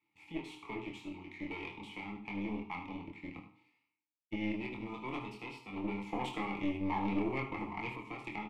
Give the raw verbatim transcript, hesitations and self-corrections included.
firs koldioxidmolekyler i atmosfæren per million andre molekyler. I nitten otteoghalvtreds, der nogle forskere i Mauna Loa på Hawaii for første gang